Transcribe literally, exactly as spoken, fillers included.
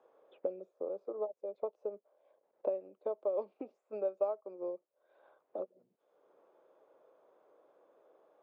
Wenn das so ist, du hast ja trotzdem deinen Körper und bist in deinem Sarg und so. Also,